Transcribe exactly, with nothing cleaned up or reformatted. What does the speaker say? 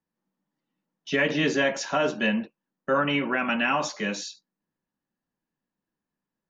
Gedge's ex-husband, Bernie Ramanauskas,